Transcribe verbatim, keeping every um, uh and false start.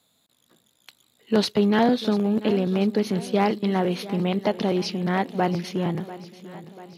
Los peinados son un elemento esencial en la vestimenta tradicional valenciana.